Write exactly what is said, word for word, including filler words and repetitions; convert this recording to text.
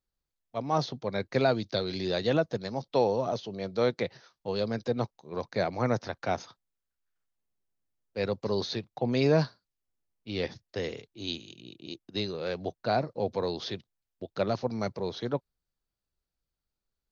Vamos a suponer que la habitabilidad ya la tenemos todo, asumiendo de que obviamente nos, nos quedamos en nuestras casas, pero producir comida y este, y, y digo, eh, buscar o producir, buscar la forma de producirlo